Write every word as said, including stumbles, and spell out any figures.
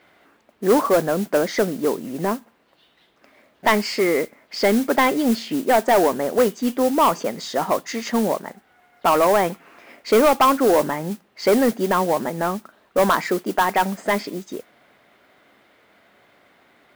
如何能得胜有余呢？但是神不但应许要在我们为基督冒险的时候支撑我们。保罗问，谁若帮助我们，谁能抵挡我们呢？罗马书第八章三十一节。